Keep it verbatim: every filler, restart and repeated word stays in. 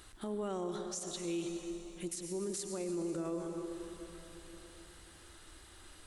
"Oh well," said he, "it's a woman's way, Mungo.